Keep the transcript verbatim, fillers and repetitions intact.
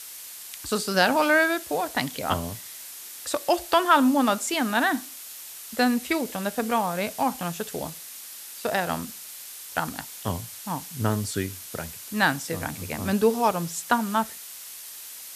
Så, så där håller det väl på, tänker jag. Ja. Så åtta och en halv månad senare, den fjortonde februari arton tjugotvå, så är de framme. Ja. Ja. Nancy, Frankrike. Nancy, Frankrike. Ja, ja. Men då har de stannat